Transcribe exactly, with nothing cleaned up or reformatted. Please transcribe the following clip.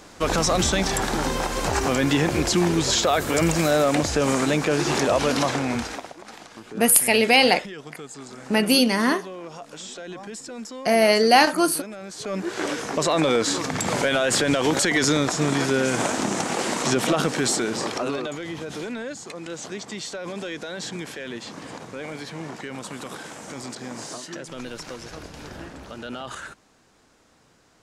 War krass anstrengend, weil wenn die hinten zu stark bremsen, dann muss der Lenker richtig viel Arbeit machen. Und بس خلي بالك مدينة ها äh, Lagos dann ist schon was anderes, wenn, als wenn da Rucksäcke sind und es nur diese, diese flache Piste ist. Also wenn da wirklich da drin ist und das richtig steil runter geht, dann ist schon gefährlich. Da denkt man sich, oh, okay, muss mich doch konzentrieren. Erstmal Mittagspause und danach